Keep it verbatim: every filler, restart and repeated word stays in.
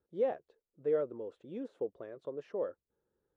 Yet, they are the most useful plants on the shore.